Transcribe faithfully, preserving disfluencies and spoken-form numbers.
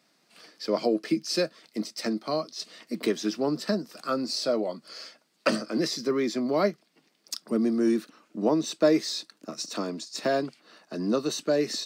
So a whole pizza into ten parts, it gives us one tenth, and so on. And this is the reason why when we move one space, that's times ten, another space,